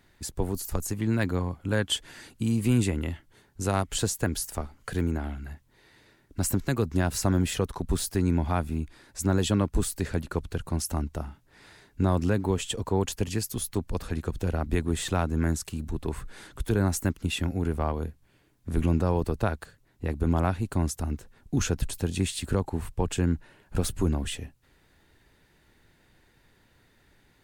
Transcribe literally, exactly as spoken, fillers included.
z powództwa cywilnego, lecz i więzienie za przestępstwa kryminalne. Następnego dnia w samym środku pustyni Mojavi znaleziono pusty helikopter Konstanta. Na odległość około czterdziestu stóp od helikoptera biegły ślady męskich butów, które następnie się urywały. Wyglądało to tak, jakby Malachi Konstant uszedł czterdzieści kroków, po czym rozpłynął się.